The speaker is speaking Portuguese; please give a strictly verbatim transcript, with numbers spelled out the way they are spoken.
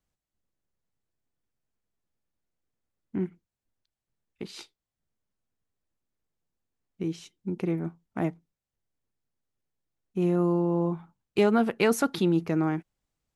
Hum, vixe, vixe, incrível. É, eu, eu, na ve- eu sou química, não é?